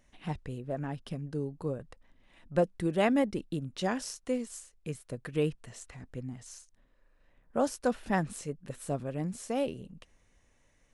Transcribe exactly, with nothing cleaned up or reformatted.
happy when I can do good. But to remedy injustice is the greatest happiness. Rostov fancied the sovereign saying.